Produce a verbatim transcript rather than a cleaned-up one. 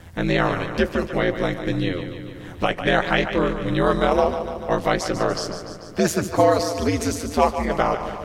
and they are on a different wavelength than you. Like they're hyper when you're mellow, or vice versa. This, of course, leads us to talking about